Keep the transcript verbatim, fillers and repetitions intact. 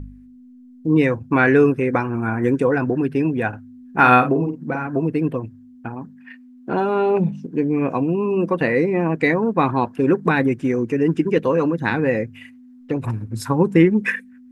Nhiều mà lương thì bằng à, những chỗ làm bốn mươi tiếng một giờ, à bốn mươi ba bốn mươi tiếng một tuần đó. Ờ, ông có thể ờ, kéo vào họp từ lúc ba giờ chiều cho đến chín giờ tối ông mới thả về, trong vòng sáu tiếng.